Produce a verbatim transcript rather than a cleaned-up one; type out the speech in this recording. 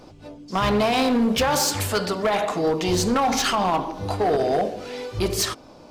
My name, just for the record, is not hardcore, it's